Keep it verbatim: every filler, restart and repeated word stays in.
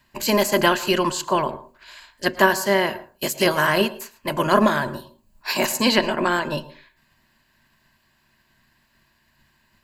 Přinese další rum s kolou. Zeptá se, jestli light nebo normální. Jasně, že normální.